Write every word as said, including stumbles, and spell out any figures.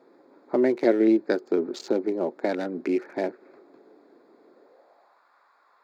How many calories does a serving of Kai Lan Beef have?